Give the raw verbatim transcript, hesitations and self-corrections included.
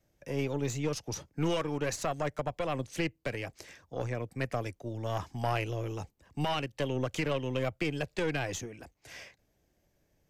ei olisi joskus nuoruudessaan vaikkapa pelannut flipperiä, ohjannut metallikuulaa mailoilla, maanittelulla, kiroilulla ja pienillä tönäisyillä.